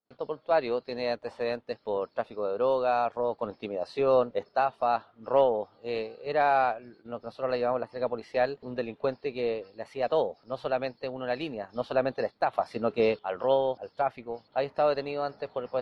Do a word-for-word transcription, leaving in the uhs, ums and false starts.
portuario tiene antecedentes por tráfico de drogas, robo con intimidación, estafas, robos. Eh, era lo que nosotros le llamamos la jerga policial, un delincuente que le hacía todo, no solamente uno en la línea, no solamente la estafa, sino que al robo, al tráfico. Había estado detenido antes por el